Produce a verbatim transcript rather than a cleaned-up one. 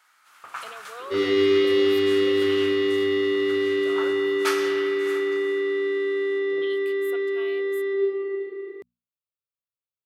In a world dark, bleak sometimes,